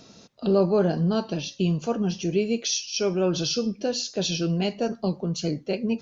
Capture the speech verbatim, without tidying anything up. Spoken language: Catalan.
Elabora notes i informes jurídics sobre els assumptes que se sotmeten al Consell Tècnic